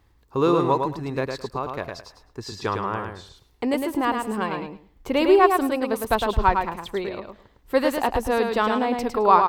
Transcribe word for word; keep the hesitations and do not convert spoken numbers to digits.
Hello and welcome to the Indexical Podcast. This is John Myers. And this is Madison Hine. Today we have something of a special podcast for you. For this episode, John and I took a walk